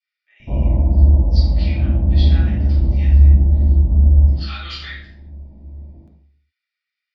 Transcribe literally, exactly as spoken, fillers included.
זקוקים בשלב ההתפתחותי הזה. חד משמעית.